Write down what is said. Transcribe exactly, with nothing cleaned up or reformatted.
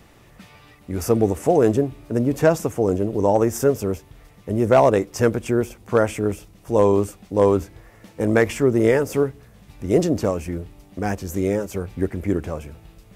You assemble the full engine, and then you test the full engine with all these sensors, and you validate temperatures, pressures, flows, loads, and make sure the answer the engine tells you matches the answer your computer tells you.